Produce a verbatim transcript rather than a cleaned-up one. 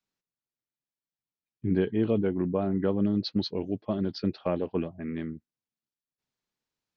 In der Ära der globalen Governance muss Europa eine zentrale Rolle einnehmen.